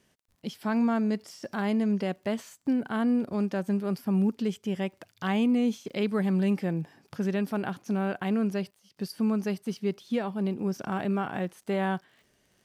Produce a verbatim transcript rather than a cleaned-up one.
Ich fange mal mit einem der besten an und da sind wir uns vermutlich direkt einig. Abraham Lincoln, Präsident von achtzehnhunderteinundsechzig bis fünfundsechzig, wird hier auch in den U S A immer als der